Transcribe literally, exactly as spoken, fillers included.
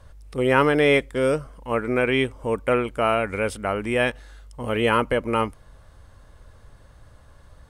तो यहाँ मैंने एक ऑर्डिनरी होटल का एड्रेस डाल दिया है और यहाँ पे अपना